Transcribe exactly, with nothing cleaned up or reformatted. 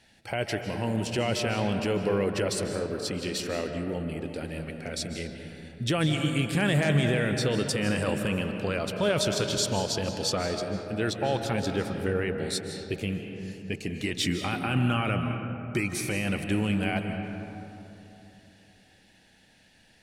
Patrick Mahomes, Josh Allen, Joe Burrow, Justin Herbert, C J Stroud. You will need a dynamic passing game. John, you, you kind of had me there until the Tannehill thing in the playoffs. Playoffs are such a small sample size, and, and there's all kinds of different variables that can that can get you. I, I'm not a big fan of doing that.